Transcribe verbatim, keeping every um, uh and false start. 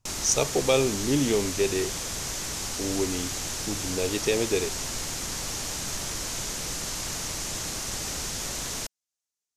sappo bal million geɗe woni ujunnaje temedere